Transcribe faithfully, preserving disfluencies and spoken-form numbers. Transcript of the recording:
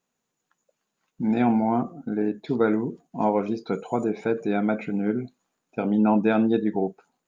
Néanmoins, les Tuvalu enregistrent trois défaites et un match nul, terminant dernier du groupe.